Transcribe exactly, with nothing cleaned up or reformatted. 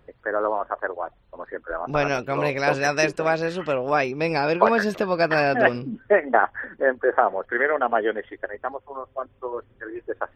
espero lo vamos a hacer guay, como siempre. Vamos bueno, a hombre, claro, si haces tú va a ser súper guay. Venga, a ver cómo bueno. es este bocata de atún. Venga, empezamos. Primero una mayonesita. Necesitamos unos cuantos ingredientes así